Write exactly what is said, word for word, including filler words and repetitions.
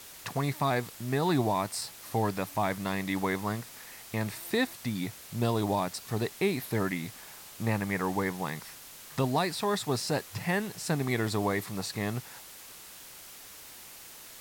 twenty-five milliwatts for the five ninety wavelength, and fifty milliwatts for the eight thirty nanometer wavelength. The light source was set ten centimeters away from the skin,